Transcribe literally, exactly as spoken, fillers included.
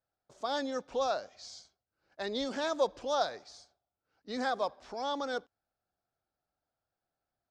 Find your place. And you have a place. You have a prominent